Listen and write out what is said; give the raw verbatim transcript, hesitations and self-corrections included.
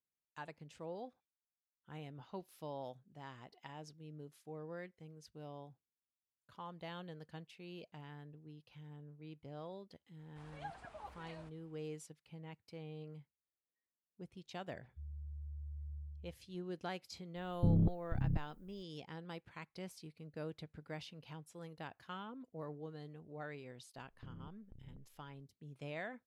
out of control. I am hopeful that as we move forward, things will calm down in the country and we can rebuild and find new ways of connecting with each other. If you would like to know more about me and my practice, you can go to progression counseling dot com or woman warriors dot com and find me there.